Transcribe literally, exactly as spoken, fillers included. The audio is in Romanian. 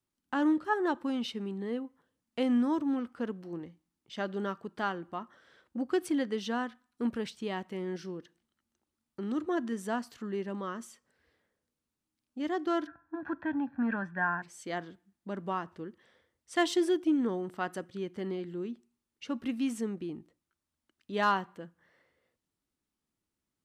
arunca înapoi în șemineu enormul cărbune și aduna cu talpa bucățile de jar împrăștiate în jur. În urma dezastrului rămas, era doar un puternic miros de ars, iar bărbatul se așeză din nou în fața prietenei lui și o privi zâmbind. Iată,